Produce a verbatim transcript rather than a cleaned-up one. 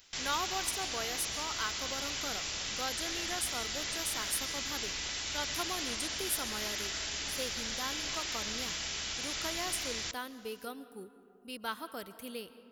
ନଅ ବର୍ଷ ବୟସ୍କ ଆକବରଙ୍କର ଗଜନୀର ସର୍ବୋଚ୍ଚ ଶାସକ ଭାବେ ପ୍ରଥମ ନିଯୁକ୍ତି ସମୟରେ ସେ ହିନ୍ଦାଲଙ୍କ କନ୍ୟା ରୁକୟା ସୁଲତାନ ବେଗମଙ୍କୁ ବିବାହ କରିଥିଲେ।